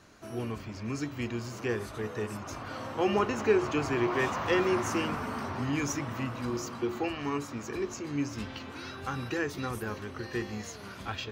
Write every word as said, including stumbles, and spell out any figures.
one of his music videos. This guy regretted it. Oh my, this guy is just a regret anything music videos, performances, anything music. And guys, now they have regretted this.